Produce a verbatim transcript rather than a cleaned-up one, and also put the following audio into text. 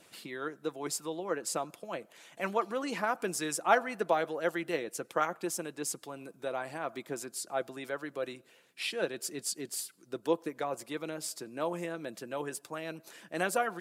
hear the voice of the Lord at some point. And what really happens is I read the Bible every day. It's a practice and a discipline that I have because it's I believe everybody should. It's it's it's the book that God's given us to know him and to know his plan. And as I read